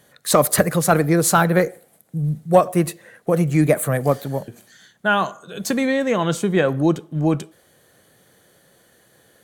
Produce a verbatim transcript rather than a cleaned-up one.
sort of technical side of it, the other side of it. What did what did you get from it? What what? Now, to be really honest with you, would would